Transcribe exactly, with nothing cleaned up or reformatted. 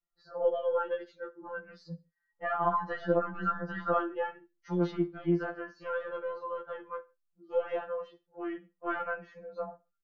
Mesela olan olaylar içinde kullanabilirsin. Yani avantajı var, dezavantajı var. Yani çoğu şey iyi zaten siyah ya da beyaz olarak ayırmak zor yani o, şey, o, o yönden düşündüğün zaman.